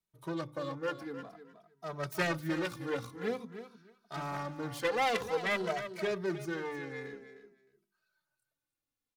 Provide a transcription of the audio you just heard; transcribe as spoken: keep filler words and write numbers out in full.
כל הפרמטרים, המצב ילך ויחמיר, הממשלה יכולה לעכב את זה